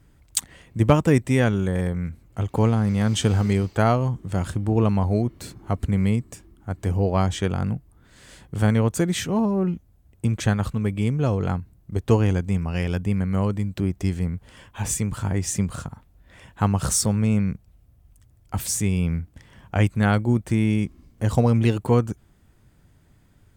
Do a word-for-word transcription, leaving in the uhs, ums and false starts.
דיברת איתי על, על כל העניין של המיותר והחיבור למהות הפנימית, הטהורה שלנו. ואני רוצה לשאול אם כשאנחנו מגיעים לעולם, בתור ילדים, הרי ילדים הם מאוד אינטואיטיביים, השמחה היא שמחה, המחסומים אפסיים, ההתנהגות היא, איך אומרים, לרקוד